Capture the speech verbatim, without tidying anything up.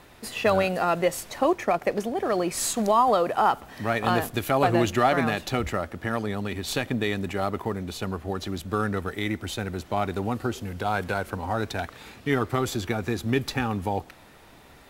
showing uh, this tow truck that was literally swallowed up. Right, and uh, the, the fellow who was driving ground. that tow truck, apparently only his second day in the job, according to some reports, he was burned over eighty percent of his body. The one person who died died from a heart attack. New York Post has got this Midtown volcano.